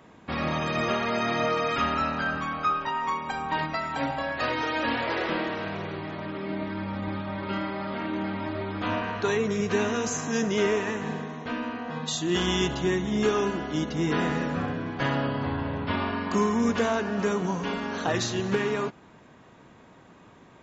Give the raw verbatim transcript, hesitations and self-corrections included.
对你的思念是一天又一天，孤单的我还是没有